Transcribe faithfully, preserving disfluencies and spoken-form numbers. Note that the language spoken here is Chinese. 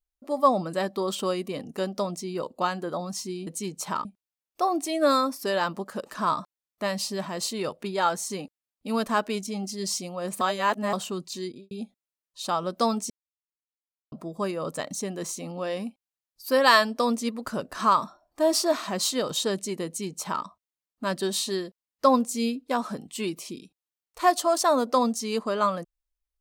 部分我们再多说一点跟动机有关的东西技巧。动机呢虽然不可靠，但是还是有必要性，因为它毕竟是行为骚扰要素之一，少了动机不会有展现的行为。虽然动机不可靠，但是还是有设计的技巧，那就是动机要很具体。太抽象的动机会让人